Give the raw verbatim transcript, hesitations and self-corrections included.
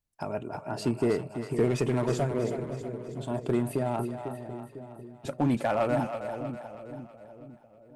a verla. Así que creo que sería una cosa que es una experiencia única, la verdad.